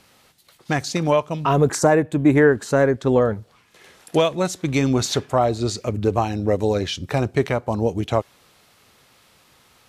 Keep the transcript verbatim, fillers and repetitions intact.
Maxime, welcome. I'm excited to be here, excited to learn. Well, let's begin with surprises of divine revelation. Kind of pick up on what we talked